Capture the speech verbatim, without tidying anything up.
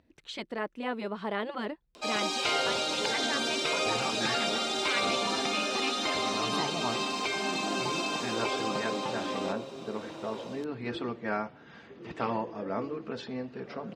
क्षेत्रातल्या व्यवहारांवर राज्ये आणि केंद्रशासित en la seguridad nacional de los Estados Unidos y eso es lo que ha estado hablando el presidente Trump.